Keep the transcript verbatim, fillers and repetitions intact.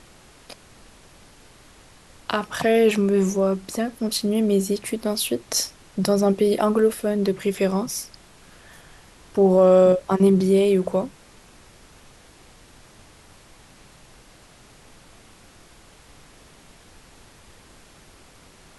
Après, je me vois bien continuer mes études ensuite, dans un pays anglophone de préférence, pour euh, un M B A ou quoi.